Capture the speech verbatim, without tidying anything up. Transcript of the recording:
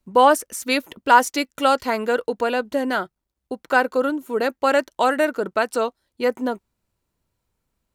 Boss Swift plastic cloth हँगर उपलब्ध ना, उपकार करून फुडें परत ऑर्डर करपाचो यत्न कर.